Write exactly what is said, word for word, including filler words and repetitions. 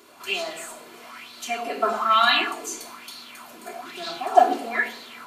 Yes. Take it behind. Get a hold of it here.